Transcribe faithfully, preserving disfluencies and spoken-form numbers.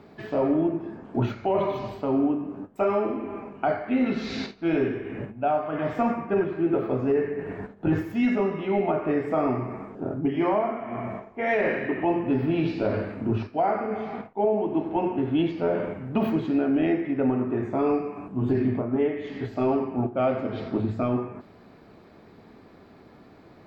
saúde, os postos de saúde, são aqueles que, da avaliação que temos vindo a fazer, precisam de uma atenção melhor, quer do ponto de vista dos quadros, como do ponto de vista do funcionamento e da manutenção dos equipamentos que são colocados à disposição